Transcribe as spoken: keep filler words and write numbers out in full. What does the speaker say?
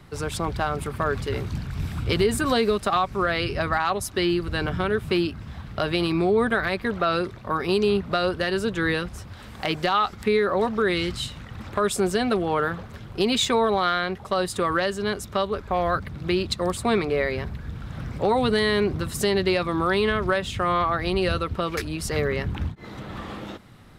as they're sometimes referred to. It is illegal to operate over idle speed within one hundred feet of any moored or anchored boat or any boat that is adrift, a dock, pier, or bridge, persons in the water, any shoreline close to a residence, public park, beach, or swimming area, or within the vicinity of a marina, restaurant, or any other public use area.